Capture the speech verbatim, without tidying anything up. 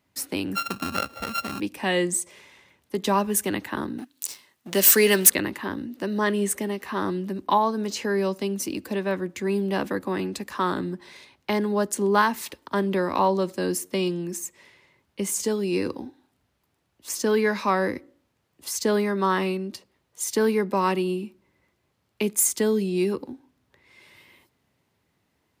things will be that person, because the job is going to come. The freedom's going to come. The money's going to come. The, all the material things that you could have ever dreamed of are going to come. And what's left under all of those things is still you. Still your heart. Still your mind. Still your body. It's still you.